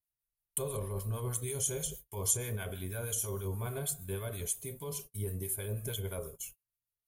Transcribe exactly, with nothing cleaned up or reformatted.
Todos los nuevos dioses poseen habilidades sobrehumanas de varios tipos y en diferentes grados.